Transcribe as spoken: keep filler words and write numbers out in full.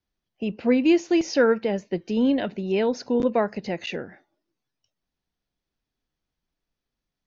He previously served as the Dean of the Yale School of Architecture.